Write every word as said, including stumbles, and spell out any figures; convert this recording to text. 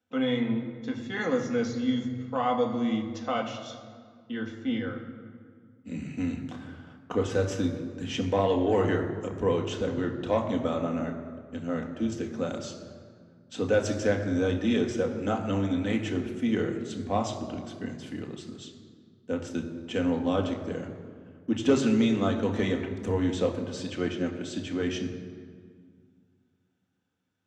Opening to fearlessness, you've probably touched your fear. Mm-hmm. Of course, that's the, the Shambhala warrior approach that we're talking about on our in our Tuesday class. So that's exactly the idea, is that not knowing the nature of fear, it's impossible to experience fearlessness. That's the general logic there. Which doesn't mean like, okay, you have to throw yourself into situation after situation.